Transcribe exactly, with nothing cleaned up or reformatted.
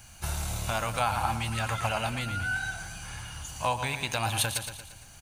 barokah, amin ya rabbal alamin. Oke, kita langsung saja.